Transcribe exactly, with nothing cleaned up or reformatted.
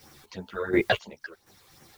contemporary ethnic group.